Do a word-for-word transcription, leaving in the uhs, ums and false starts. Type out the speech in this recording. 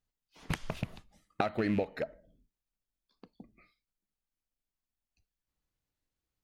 Acqua in bocca.